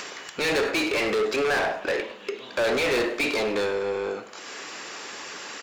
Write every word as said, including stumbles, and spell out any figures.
near the peak and the thing lah, like uh, near the peak and the